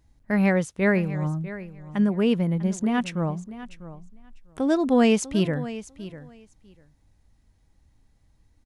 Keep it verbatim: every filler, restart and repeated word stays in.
Her hair is very long, and the wave in it is natural. The little boy is Peter.